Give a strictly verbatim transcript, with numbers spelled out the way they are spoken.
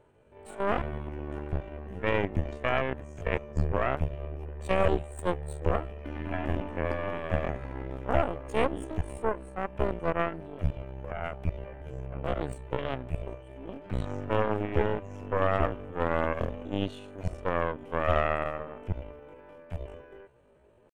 Baby child sex, right? Child sex, right? And, uh, well, child sex what happens around here. Yeah. That is very unfortunate. So we also have uh, issues of, uh,